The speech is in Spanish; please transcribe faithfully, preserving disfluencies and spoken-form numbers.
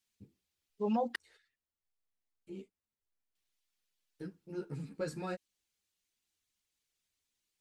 ¿Cómo? Y, eh, pues